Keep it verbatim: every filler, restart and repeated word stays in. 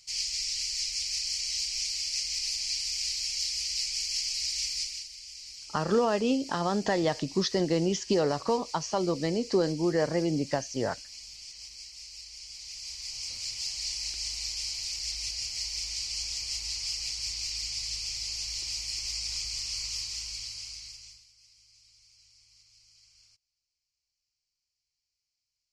Arloari abantailak ikusten genizkiolako azaldu genituen gure errebindikazioak.